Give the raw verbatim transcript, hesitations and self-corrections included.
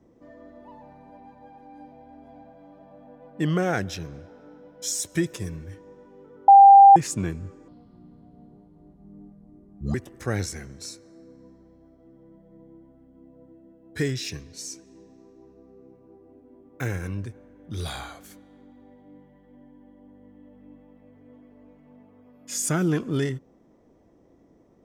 Imagine speaking, listening with presence, patience, and love. Silently